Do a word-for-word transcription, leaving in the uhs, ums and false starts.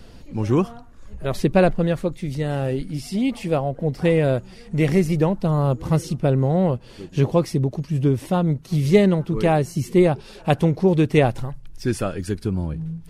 Bonjour. Alors c'est pas la première fois que tu viens ici, tu vas rencontrer euh, des résidentes hein, principalement. Je crois que c'est beaucoup plus de femmes qui viennent en tout oui. cas assister à, à ton cours de théâtre. Hein. C'est ça, exactement, oui.